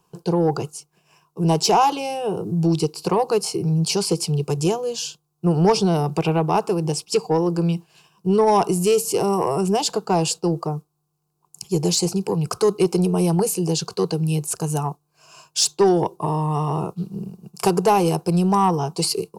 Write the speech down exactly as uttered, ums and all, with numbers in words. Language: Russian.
трогать. Вначале будет трогать, ничего с этим не поделаешь. Ну, можно прорабатывать, да, с психологами. Но здесь, знаешь, какая штука? Я даже сейчас не помню, кто, это не моя мысль, даже кто-то мне это сказал, что когда я понимала, то есть